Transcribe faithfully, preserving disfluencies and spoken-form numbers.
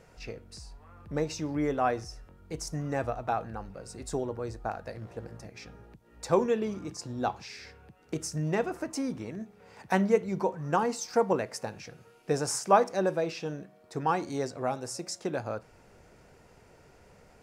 chips makes you realize it's never about numbers. It's always about the implementation. Tonally, it's lush. It's never fatiguing, and yet you got nice treble extension. There's a slight elevation to my ears around the six kilohertz.